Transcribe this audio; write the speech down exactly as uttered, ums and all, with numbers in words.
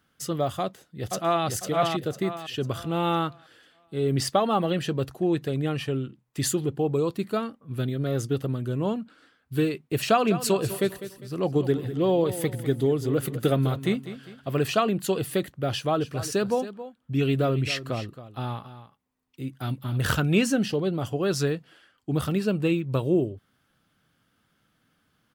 עשרים ואחת יצאה סקירה שיטתית שבחנה מספר מאמרים שבדקו את העניין של תיסוף בפרוביוטיקה, ואני אומר אסביר את המנגנון, ואפשר למצוא אפקט, זה לא גודל, לא אפקט גדול, זה לא אפקט דרמטי, אבל אפשר למצוא אפקט בהשוואה לפלסבו, בירידה במשקל. המכניזם שעומד מאחורי זה, הוא מכניזם די ברור.